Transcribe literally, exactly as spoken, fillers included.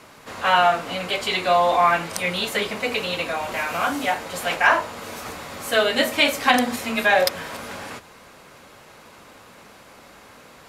um, and get you to go on your knee. So you can pick a knee to go down on, yeah, just like that. So in this case, kind of think about